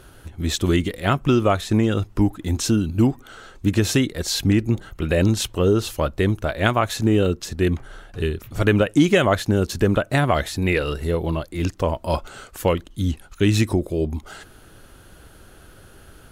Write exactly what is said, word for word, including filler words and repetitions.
Hvis du ikke er blevet vaccineret, book en tid nu. Vi kan se, at smitten blandt andet spredes fra dem, der er vaccineret, til dem, øh, fra dem, der ikke er vaccineret, til dem, der er vaccineret, herunder ældre og folk i risikogruppen.